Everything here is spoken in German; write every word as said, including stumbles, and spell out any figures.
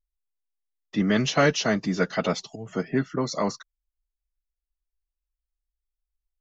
Die Menschheit scheint dieser Katastrophe hilflos ausgeliefert.